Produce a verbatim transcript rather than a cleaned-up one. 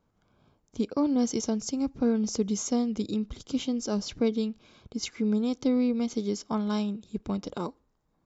the onus is on Singaporeans to discern the implications of spreading discriminatory messages online he pointed out